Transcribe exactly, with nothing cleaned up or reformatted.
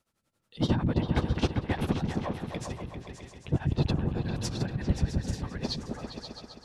Ich habe dich mehrfach aufgefordert, zu deinen